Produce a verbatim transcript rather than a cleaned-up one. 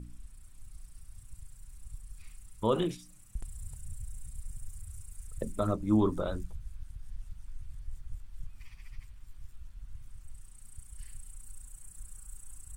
خالص. بحبها بيور بقى انت.